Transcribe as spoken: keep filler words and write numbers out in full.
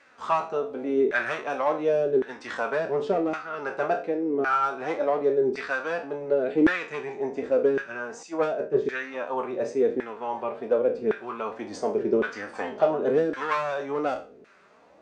خاطب للهيئة العليا للانتخابات، وإن شاء الله نتمكن مع الهيئة العليا للانتخابات من حماية هذه الانتخابات سواء التشريعية أو الرئاسية في نوفمبر في دورتها الأولى وفي ديسمبر في دورتها الثانية. قانون الإرهاب هو يناقض